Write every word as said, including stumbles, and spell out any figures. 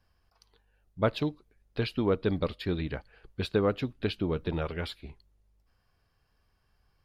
Batzuk testu baten bertsio dira, beste batzuk testu baten argazki.